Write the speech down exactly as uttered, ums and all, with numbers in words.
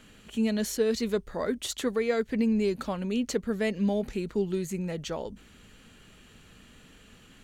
taking an assertive approach to reopening the economy to prevent more people losing their job.